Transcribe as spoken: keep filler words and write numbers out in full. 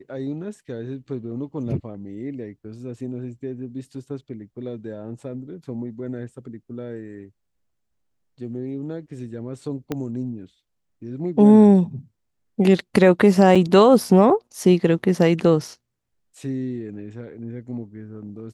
hay unas que a veces pues ve uno con la familia y cosas así. No sé si has visto estas películas de Adam Sandler, son muy buenas. Esta película de, yo me vi una que se llama Son como niños y es muy buena. Mm, y creo que es hay dos, ¿no? Sí, creo que es hay dos. Sí, en esa, en esa como que son dos